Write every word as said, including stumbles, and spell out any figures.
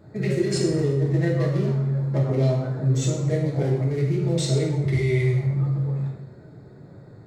Estoy feliz de tenerte aquí bajo la conducción técnica del primer equipo. Sabemos que